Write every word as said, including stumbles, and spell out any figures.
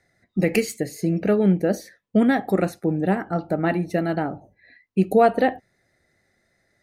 D'aquestes cinc preguntes, una correspondrà al temari general i quatre